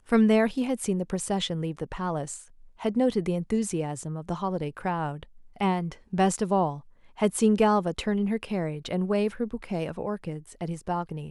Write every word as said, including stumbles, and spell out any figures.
From there he had seen the procession leave the palace, had noted the enthusiasm of the holiday crowd, and, best of all, had seen Galva turn in her carriage and wave her bouquet of orchids at his balcony.